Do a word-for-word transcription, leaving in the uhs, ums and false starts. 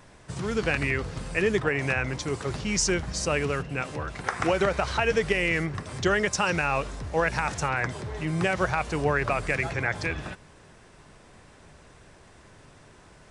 through the venue and integrating them into a cohesive cellular network. Whether at the height of the game, during a timeout, or at halftime, you never have to worry about getting connected.